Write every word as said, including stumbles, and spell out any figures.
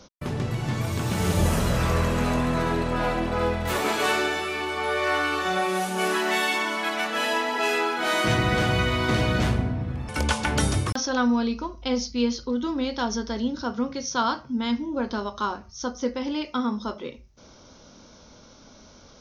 अस्सलामुअलैकुम। S B S Urdu में ताज़ा तरीन खबरों के साथ मैं हूँ वर्दा वक़ार। सबसे पहले अहम खबरें।